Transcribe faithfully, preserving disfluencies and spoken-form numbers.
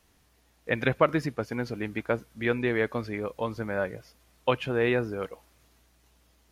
En tres participaciones olímpicas, Biondi había conseguido once medallas, ocho de ellas de oro.